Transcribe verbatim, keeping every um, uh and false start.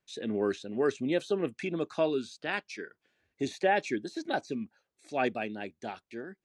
and worse and worse. When you have someone of Peter McCullough's stature, his stature, this is not some fly-by-night doctor.